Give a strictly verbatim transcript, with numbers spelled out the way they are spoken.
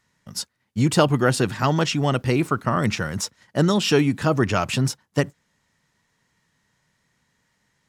You tell Progressive how much you want to pay for car insurance, and they'll show you coverage options that